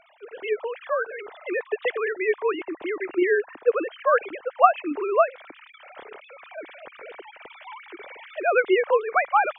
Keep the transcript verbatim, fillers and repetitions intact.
vehicle's charging. In this particular vehicle, you can see over here that when it's charging, it's a flashing blue light. In other vehicles, you might find a